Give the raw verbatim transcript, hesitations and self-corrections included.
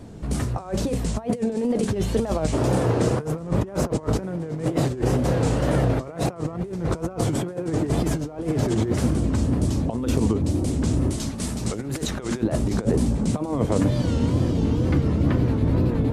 Akif, Haydar'ın önünde bir kestirme var. Hızlanıp diğer sapaktan önlerine geçeceksin. Araçlardan birini kaza süsü vererek etkisiz hale getireceksin. Anlaşıldı. Önümüze çıkabilirler, dikkat et. Tamam efendim.